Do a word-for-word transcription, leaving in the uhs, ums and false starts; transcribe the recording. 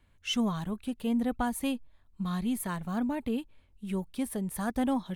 શું આરોગ્ય કેન્દ્ર પાસે મારી સારવાર માટે યોગ્ય સંસાધનો હશે?